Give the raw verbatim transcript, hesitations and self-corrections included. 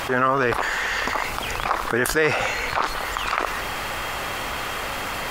you know, they, but if they,